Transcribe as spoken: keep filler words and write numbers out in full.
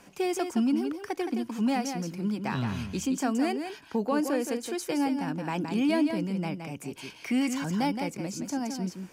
마트에서 국민 행복카드를 그냥 구매하시면 됩니다. 음. 이 신청은 보건소에서 출생한 다음에 만 일 년 되는 날까지 그 전날까지만 신청하시면